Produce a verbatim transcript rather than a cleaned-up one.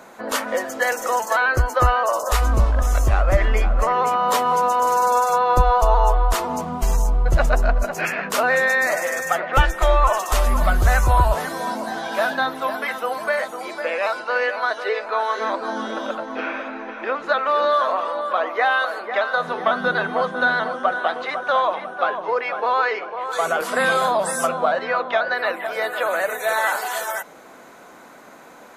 Es del comando, macabélico. Oye, pa'l flanco y pa'l memo, que andan zumbi zumbi y pegando bien machín, como no. Y un saludo pa'l Jan, que anda zumbando en el Mustang, pa'l Panchito, pa'l Booty Boy, pa'l Alfredo, pa'l Cuadrillo que anda en el Kia hecho verga.